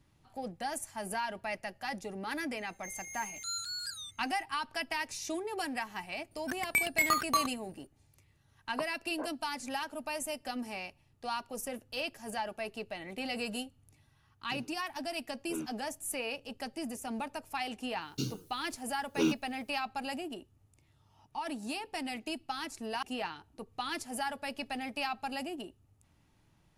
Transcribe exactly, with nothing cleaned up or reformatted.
आपको दस हजार रुपए तक का जुर्माना देना पड़ सकता है। अगर आपका टैक्स शून्य बन रहा है तो भी आपको ये पेनल्टी देनी होगी। अगर आपकी इनकम पांच लाख रुपए से कम है तो आपको सिर्फ एक हजार रुपए की पेनल्टी लगेगी। आईटीआर अगर इकतीस अगस्त से इकतीस दिसंबर तक फाइल किया तो पांच हजार रुपए की पेनल्टी आप पर लगेगी, और ये पेनल्टी पांच लाख किया तो पांच हजार रुपए की पेनल्टी आप पर लगेगी।